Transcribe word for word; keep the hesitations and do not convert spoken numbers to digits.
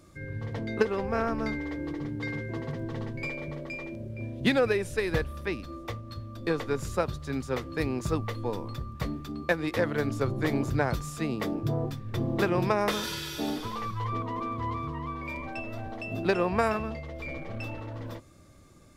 Little mama, you know they say that faith is the substance of things hoped for and the evidence of things not seen. Little mama, little mama,